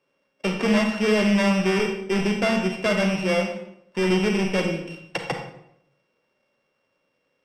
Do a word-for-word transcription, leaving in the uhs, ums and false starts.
Elle commence réellement de et dépasse des Scavengers pour les jeux britanniques.